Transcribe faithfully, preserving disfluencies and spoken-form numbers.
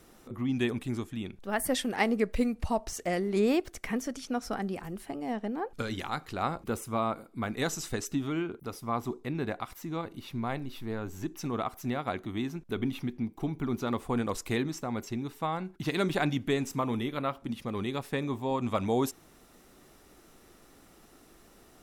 Green Day und Kings of Leon. Du hast ja schon einige Pink Pops erlebt. Kannst du dich noch so an die Anfänge erinnern? Äh, ja, klar. Das war mein erstes Festival. Das war so Ende der achtziger. Ich meine, ich wäre siebzehn oder achtzehn Jahre alt gewesen. Da bin ich mit einem Kumpel und seiner Freundin aus Kelmis damals hingefahren. Ich erinnere mich an die Bands Mano Negra nach. Bin ich Mano Negra Fan geworden. Van Morrison.